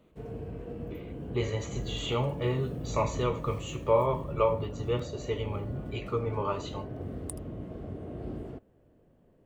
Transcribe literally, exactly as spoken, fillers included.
Les institutions, elles, s'en servent comme support lors de diverses cérémonies et commémorations.